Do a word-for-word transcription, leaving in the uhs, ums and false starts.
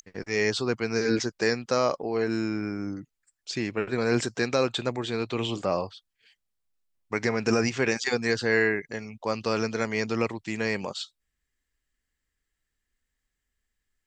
De eso depende del setenta o el... Sí, prácticamente el setenta al ochenta por ciento de tus resultados. Prácticamente la diferencia vendría a ser en cuanto al entrenamiento, la rutina y demás.